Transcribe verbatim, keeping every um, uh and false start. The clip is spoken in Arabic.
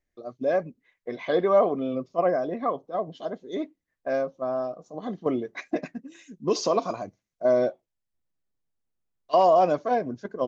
الافلام الحلوه واللي نتفرج عليها وبتاع ومش عارف ايه. آه، فصباح الفل. بص اقول لك على حاجه. اه. آه، انا فاهم الفكره.